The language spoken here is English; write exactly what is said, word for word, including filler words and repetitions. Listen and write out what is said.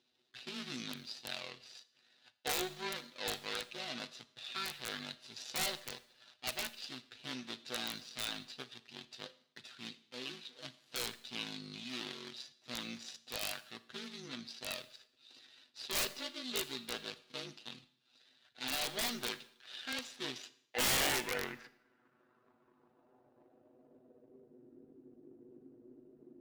repeating themselves over and over again. It's a pattern, it's a cycle. I've actually pinned it down scientifically to between eight and thirteen years, things start repeating themselves. So I did a little bit of thinking, and I wondered, has this always